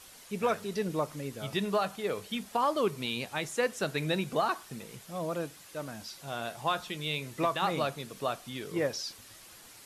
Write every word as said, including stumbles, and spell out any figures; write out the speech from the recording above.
He blocked. He didn't block me though. He didn't block you. He followed me. I said something, then he blocked me. Oh, what a dumbass! Uh, Hua Chunying did not me. block me, but blocked you. Yes.